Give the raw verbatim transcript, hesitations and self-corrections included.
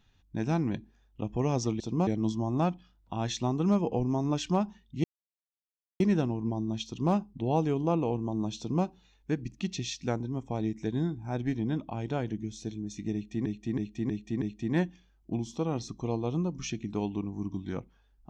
Neden mi? Raporu hazırlayan uzmanlar ağaçlandırma ve ormanlaşma, yeniden ormanlaştırma, doğal yollarla ormanlaştırma ve bitki çeşitlendirme faaliyetlerinin her birinin ayrı ayrı gösterilmesi gerektiğini, gerektiğini, gerektiğini, gerektiğini, gerektiğini uluslararası kuralların da bu şekilde olduğunu vurguluyor.